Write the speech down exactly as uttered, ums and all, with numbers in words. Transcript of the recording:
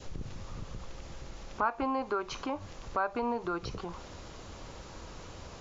папины дочки, папины дочки.